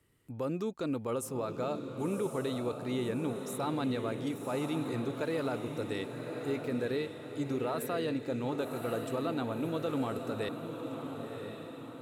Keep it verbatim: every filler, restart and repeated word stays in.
ಬಂದೂಕನ್ನು ಬಳಸುವಾಗ ಗುಂಡು ಹೊಡೆಯುವ ಕ್ರಿಯೆಯನ್ನು ಸಾಮಾನ್ಯವಾಗಿ ಫೈರಿಂಗ್ ಎಂದು ಕರೆಯಲಾಗುತ್ತದೆ, ಏಕೆಂದರೆ ಇದು ರಾಸಾಯನಿಕ ನೋದಕಗಳ ಜ್ವಲನವನ್ನು ಮೊದಲುಮಾಡುತ್ತದೆ.